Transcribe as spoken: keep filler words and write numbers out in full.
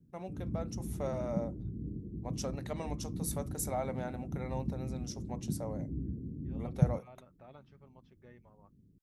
احنا ممكن بقى نشوف آه، ماتش، نكمل ماتشات تصفيات كأس العالم يعني. ممكن انا وانت ننزل نشوف ماتش سوا يعني، ولا يلا انت ايه بينا، رأيك؟ تعالى تعالى نشوف الماتش الجاي مع بعض.